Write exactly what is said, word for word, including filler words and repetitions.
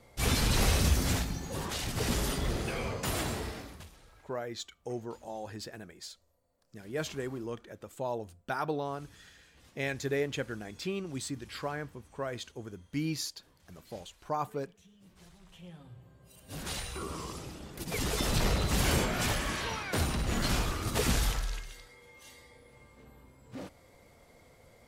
Christ over all his enemies. Now, yesterday we looked at the fall of Babylon, and today in chapter nineteen we see the triumph of Christ over the beast and the false prophet.